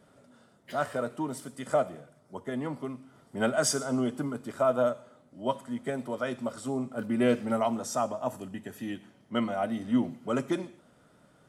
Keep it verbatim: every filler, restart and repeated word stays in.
تأخرت تونس في اتخاذها، وكان يمكن من الأسهل أنه يتم اتخاذها وقت اللي كانت وضعية مخزون البلاد من العملة الصعبة أفضل بكثير مما عليه اليوم. ولكن